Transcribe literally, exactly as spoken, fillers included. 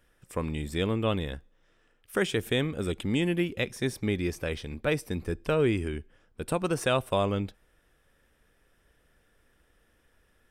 From New Zealand On Air. Fresh F M is a community access media station based in Te Tauihu, the top of the South Island.